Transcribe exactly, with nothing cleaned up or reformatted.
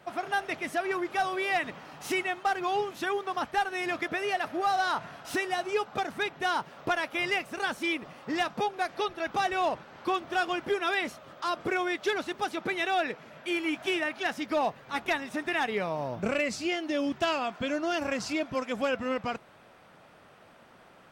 Fernández, que se había ubicado bien, sin embargo un segundo más tarde de lo que pedía la jugada, se la dio perfecta para que el ex Racing la ponga contra el palo, contragolpeó una vez, aprovechó los espacios Peñarol y liquida el clásico acá en el Centenario. Recién debutaba, pero no es recién porque fue el primer partido.